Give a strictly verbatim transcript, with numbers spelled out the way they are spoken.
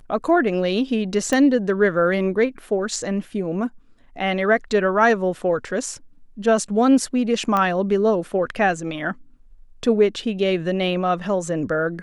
Accordingly, he descended the river in great force and fume, and erected a rival fortress, just one Swedish mile below Fort Casimir, to which he gave the name of Helsingborg.